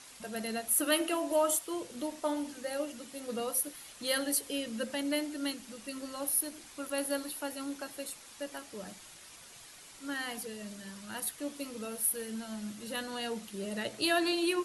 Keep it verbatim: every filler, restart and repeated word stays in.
da variedade. Se bem que eu gosto do pão de Deus, do Pingo Doce, e eles, independentemente do Pingo Doce, por vezes eles fazem um café espetacular. Mas não, acho que o Pingo Doce não, já não é o que era. E olha, eu